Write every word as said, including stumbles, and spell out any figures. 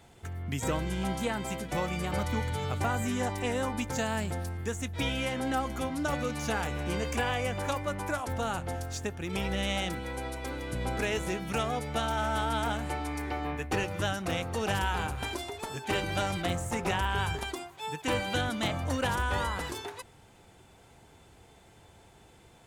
Bisogna anzi sottolineiamo tu a fazia e običaj, da se pije mnogo, mnogo čaj i na kraju kopa tropa, ще преминем през Европа. Да тръгваме, ура! Да тръгваме сега! Да тръгваме, ура!